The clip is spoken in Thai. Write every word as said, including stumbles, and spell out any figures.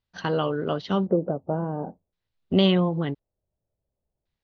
ค่ะเราเราชอบดูแบบว่าแนวเหมือน